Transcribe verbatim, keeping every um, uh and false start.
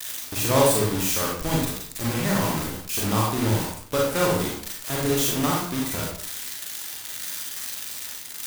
It should also be sharp-pointed, and the hair on them should not be long, but velvety, and they should not be cut.